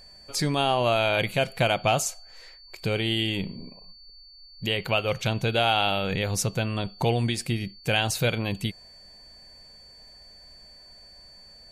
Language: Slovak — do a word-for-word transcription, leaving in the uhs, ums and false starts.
mal Richard Carapaz, ktorý je Ekvádorčan teda a jeho sa ten kolumbijský transfer netýka.